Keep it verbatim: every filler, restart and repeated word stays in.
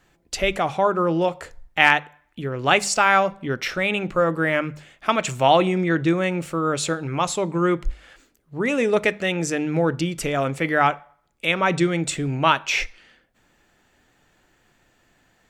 take a harder look at your lifestyle, your training program, how much volume you're doing for a certain muscle group. Really look at things in more detail and figure out, am I doing too much?